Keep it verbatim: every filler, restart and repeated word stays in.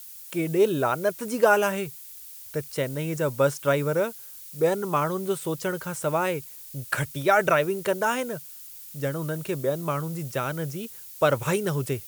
केॾे लानत जी ॻाल्हि आहे त चेन्नईअ जा बस ड्राइवर ॿियनि माण्हुनि जो सोचण खां सवाइ घटिया ड्राइविंग कंदा आहिनि, ॼणु उन्हनि खे ॿियनि माण्हुनि जी जान जी परवाह ई न हुजे।